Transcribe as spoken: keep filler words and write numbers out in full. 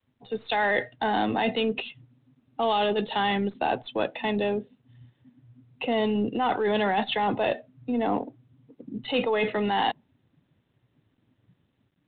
to start. Um, I think a lot of the times that's what kind of can not ruin a restaurant, but, you know, take away from that